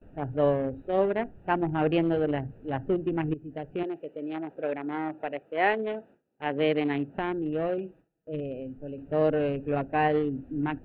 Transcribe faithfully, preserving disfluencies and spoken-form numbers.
las dos obras. Estamos abriendo las, las últimas licitaciones que teníamos programadas para este año, ayer en AISAM y hoy eh, el colector eh, cloacal Máximo